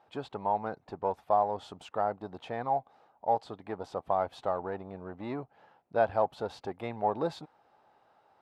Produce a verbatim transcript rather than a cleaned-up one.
just a moment to both follow, subscribe to the channel, also to give us a five-star rating and review. That helps us to gain more listeners.